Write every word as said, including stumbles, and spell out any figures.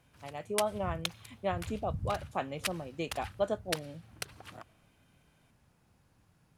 หายนะที่ว่างานงานที่แบบว่าฝันในสมัยเด็กอะก็จะตรง